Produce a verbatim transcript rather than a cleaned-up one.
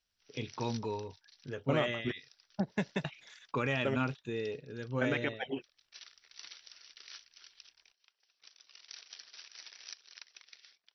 el Congo, después bueno, Corea del Norte, después...